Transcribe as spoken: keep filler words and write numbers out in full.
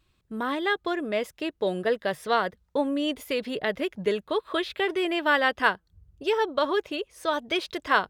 Mylapore mess के पोंगल का स्वाद उम्मीद से भी अधिक दिल को खुश कर देने वाला था। यह बहुत ही स्वादिष्ट था।